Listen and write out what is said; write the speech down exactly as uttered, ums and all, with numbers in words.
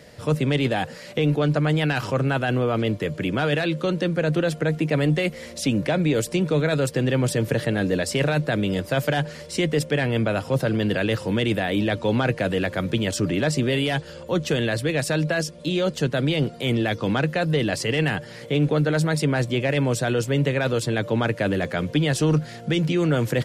y Mérida. En cuanto a mañana, jornada nuevamente primaveral con temperaturas prácticamente sin cambios. cinco grados tendremos en Fregenal de la Sierra, también en Zafra, siete esperan en Badajoz, Almendralejo, Mérida y la comarca de la Campiña Sur y la Siberia, ocho en Las Vegas Altas y ocho también en la comarca de La Serena. En cuanto a las máximas, llegaremos a los veinte grados en la comarca de la Campiña Sur, veintiuno en Fregenal